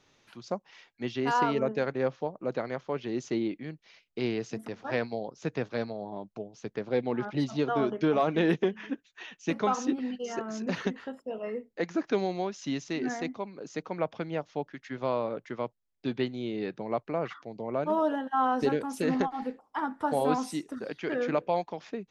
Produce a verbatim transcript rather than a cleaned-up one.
tout ça. Mais j'ai Ah essayé la oui. dernière fois. La dernière fois, j'ai essayé une et c'était Ouais. vraiment, c'était vraiment bon. C'était vraiment le Ah, plaisir de, j'adore les de l'année. pancakes. C'est C'est comme si, parmi mes, c'est- euh, c'est- mes fruits préférés. exactement moi aussi. C'est, c'est Ouais. comme, c'est comme la première fois que tu vas, tu vas te baigner dans la plage pendant l'année. Oh là là, C'est le, j'attends ce c'est, moment avec moi impatience. aussi. Surtout Tu, tu l'as que pas encore fait?